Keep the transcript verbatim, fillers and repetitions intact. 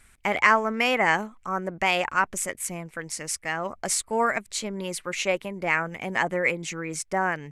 At Alameda, on the bay opposite San Francisco, a score of chimneys were shaken down and other injuries done.